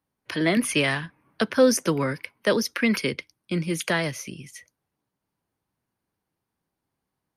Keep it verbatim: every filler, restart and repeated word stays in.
Palencia opposed the work that was printed in his diocese.